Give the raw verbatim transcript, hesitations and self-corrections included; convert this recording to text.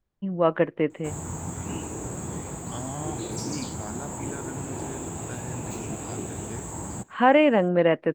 हुआ करते थे। आ, ये काला पीला रंग मुझे लगता है नहीं था पहले। हरे रंग में रहते